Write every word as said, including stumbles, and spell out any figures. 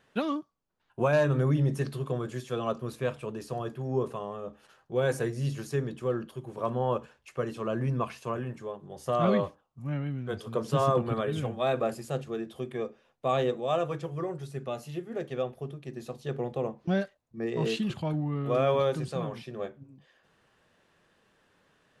Là, hein. Ouais, non mais oui, mais tu sais, le truc en mode juste tu vas dans l'atmosphère, tu redescends et tout, enfin, euh, ouais, ça existe, je sais, mais tu vois, le truc où vraiment euh, tu peux aller sur la Lune, marcher sur la Lune, tu vois. Bon, Ah oui. ça, euh, Ouais, ouais, mais un non, truc ça, comme ça, c'est ça, pas ou même aller prévu. sur. Ouais, bah c'est ça, tu vois, des trucs euh, pareil. Voilà, la voiture volante, je sais pas. Si j'ai vu là qu'il y avait un proto qui était sorti il y a pas longtemps là. Ouais, en Mais Chine, je truc. crois, ou Ouais, euh, un truc ouais, c'est comme ça, ouais, en ça. Chine, ouais.